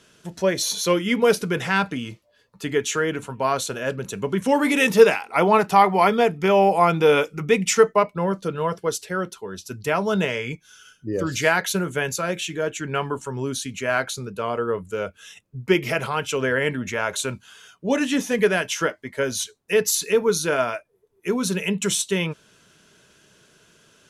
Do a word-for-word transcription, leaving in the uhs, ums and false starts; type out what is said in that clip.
place. So you must have been happy to get traded from Boston to Edmonton. But before we get into that, I want to talk, well, I met Bill on the, the big trip up north to Northwest Territories, to Delaney, yes. through Jackson Events. I actually got your number from Lucy Jackson, the daughter of the big head honcho there, Andrew Jackson. What did you think of that trip? Because it's it was uh, it was an interesting